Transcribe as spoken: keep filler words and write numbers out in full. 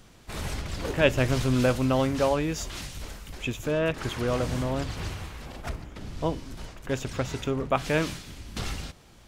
Okay, taking some level nine guys, which is fair because we are level nine. Oh, guess to press the turret back out.